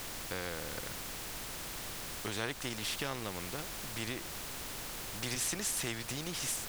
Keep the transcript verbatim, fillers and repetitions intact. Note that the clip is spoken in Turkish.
Ee, özellikle ilişki anlamında biri birisini sevdiğini his,